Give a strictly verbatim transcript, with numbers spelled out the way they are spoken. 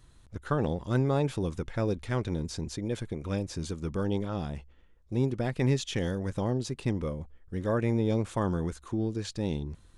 The colonel, unmindful of the pallid countenance and significant glances of the burning eye, leaned back in his chair with arms akimbo, regarding the young farmer with cool disdain.